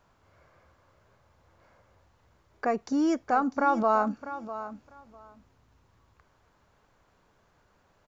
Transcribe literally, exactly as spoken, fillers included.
Какие там права?